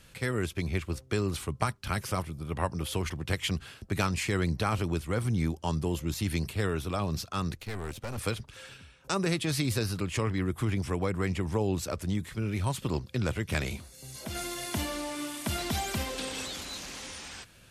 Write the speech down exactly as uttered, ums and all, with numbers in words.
Carers being hit with bills for back tax after the Department of Social Protection began sharing data with Revenue on those receiving carers allowance and carers benefit. And the H S E says it'll shortly be recruiting for a wide range of roles at the new community hospital in Letterkenny.